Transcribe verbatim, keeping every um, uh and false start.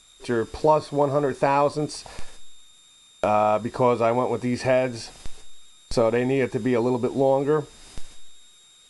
Your plus one hundred thousandths uh, because I went with these heads, so they needed to be a little bit longer.